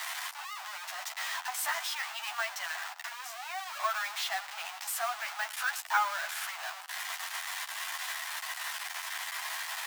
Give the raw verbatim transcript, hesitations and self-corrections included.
Leave it. I sat here eating my dinner and was nearly ordering champagne to celebrate my first hour of freedom.